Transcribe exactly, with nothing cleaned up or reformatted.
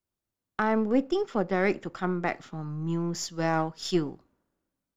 I'm waiting for Derek to come back from Muswell Hill